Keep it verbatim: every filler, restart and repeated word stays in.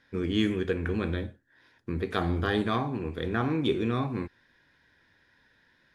người yêu người tình của mình ấy, mình phải cầm tay nó, mình phải nắm giữ nó,